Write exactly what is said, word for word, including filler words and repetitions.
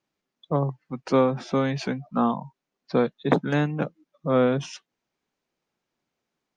Of the Suez Canal, the island was